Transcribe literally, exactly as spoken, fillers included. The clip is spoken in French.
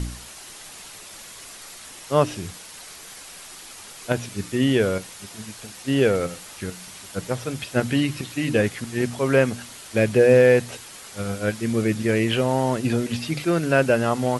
Non, c'est ah, c'est des pays, euh, des conditions de vie euh, que que pas personne. Puis c'est un pays qui tu sais, il a accumulé les problèmes, la dette, euh, les mauvais dirigeants. Ils ont eu le cyclone là dernièrement